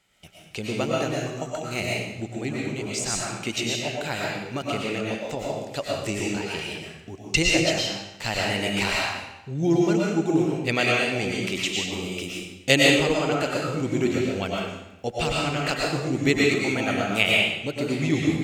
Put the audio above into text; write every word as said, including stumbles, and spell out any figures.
kendo bang' ndalo ok ng'eny buk ma iluongo ni Osama nikech ne okayo ma kendo ne otho ka odhero ahinya. Otenga cha kare ne ni kare. Wuoro mar guogno ema ne omiyo kech onege. En oparo mana kaka obiro bedo jamwandu. Oparo mana kaka obiro bedo gi omenda mang'eny ma kendo wiyo